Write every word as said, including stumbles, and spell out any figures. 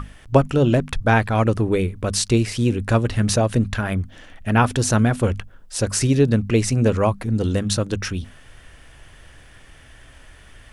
Butler leapt back out of the way, but Stacy recovered himself in time and after some effort succeeded in placing the rock in the limbs of the tree.